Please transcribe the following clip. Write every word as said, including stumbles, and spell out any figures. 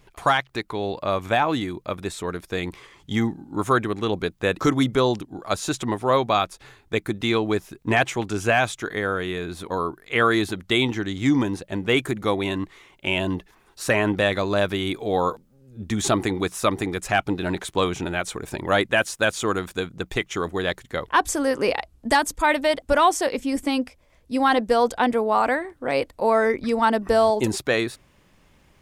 practical uh, value of this sort of thing. You referred to it a little bit, that could we build a system of robots that could deal with natural disaster areas or areas of danger to humans, and they could go in and sandbag a levee or do something with something that's happened in an explosion and that sort of thing, right? That's that's sort of the, the picture of where that could go. Absolutely. That's part of it. But also, if you think you want to build underwater, right, or you want to build... in space.